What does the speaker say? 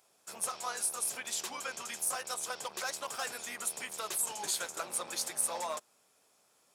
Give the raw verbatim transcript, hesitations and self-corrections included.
Und sag mal, ist das für dich cool, wenn du die Zeit hast, schreib doch gleich noch einen Liebesbrief dazu. Ich werd langsam richtig sauer.